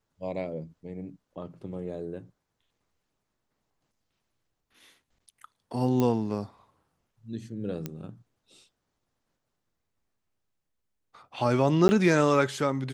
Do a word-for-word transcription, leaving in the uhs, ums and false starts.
Var abi. Benim aklıma geldi. Allah Allah. Düşün biraz daha. Hayvanları genel olarak şu an bir